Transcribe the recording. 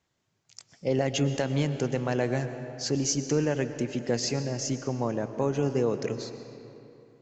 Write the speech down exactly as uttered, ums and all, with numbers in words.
El Ayuntamiento de Málaga solicitó la rectificación así como el apoyo de otros.